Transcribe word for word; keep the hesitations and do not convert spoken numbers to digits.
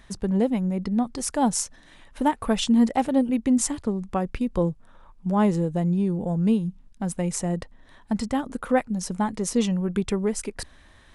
husband living they did not discuss, for that question had evidently been settled by people, wiser than you or me, as they said, and to doubt the correctness of that decision would be to risk ex-